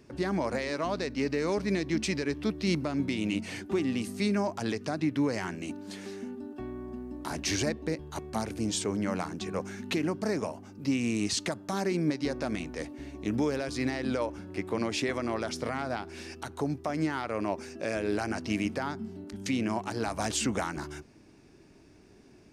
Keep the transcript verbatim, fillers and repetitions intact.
Sappiamo, re Erode diede ordine di uccidere tutti i bambini, quelli fino all'età di due anni. A Giuseppe apparve in sogno l'angelo, che lo pregò di scappare immediatamente. Il bue e l'asinello, che conoscevano la strada, accompagnarono eh, la natività fino alla Valsugana.